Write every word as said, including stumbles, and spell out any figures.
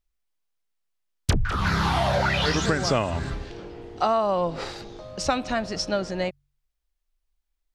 Favorite Prince song? Oh, Sometimes It Snows in April.